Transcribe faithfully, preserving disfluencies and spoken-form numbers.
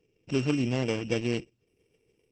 Incluso el dinero, ya que